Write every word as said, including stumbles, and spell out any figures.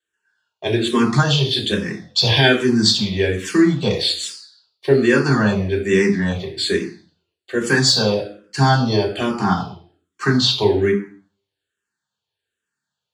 And it's my pleasure today to have in the studio three guests from the other end of the Adriatic Sea. Professor Tanja Papan, Principal Re-